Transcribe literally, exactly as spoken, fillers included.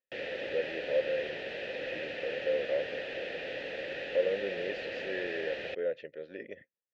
ali roda em divisões da Europa. Falando nisso, você acompanhou a Champions League?